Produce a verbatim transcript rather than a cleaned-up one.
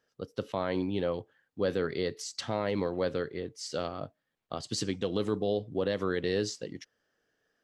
let's define, you know, whether it's time or whether it's uh, a specific deliverable, whatever it is that you're